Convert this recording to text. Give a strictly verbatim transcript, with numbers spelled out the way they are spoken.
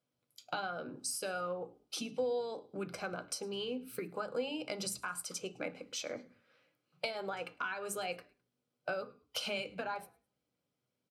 Um, so people would come up to me frequently and just ask to take my picture. And like, I was like, okay, but I've